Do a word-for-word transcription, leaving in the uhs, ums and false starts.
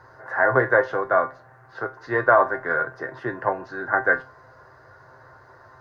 才会再收到接到这个简讯通知，他在